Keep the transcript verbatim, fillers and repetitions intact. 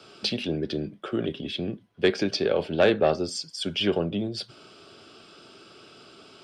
Titel mit den „Königlichen“ wechselte er auf Leihbasis zu Girondins.